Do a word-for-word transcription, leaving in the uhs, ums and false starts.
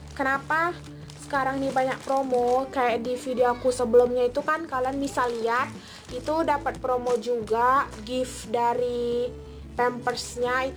Kenapa sekarang nih banyak promo? Kayak di video aku sebelumnya itu kan kalian bisa lihat itu dapat promo juga gift dari Pampersnya